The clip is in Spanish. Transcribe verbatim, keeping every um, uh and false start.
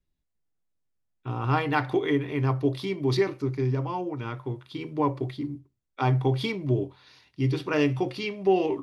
Ajá, en, Aco- en, en Apoquimbo, ¿cierto? Que se llama una, Coquimbo, Apoquimbo, ah, en Coquimbo. Y entonces por allá en Coquimbo